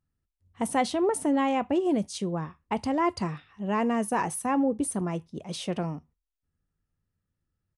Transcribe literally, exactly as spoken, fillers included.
Hasashen masana ya bayyana cewa a Talata rana za a samu bisa maki ashirin.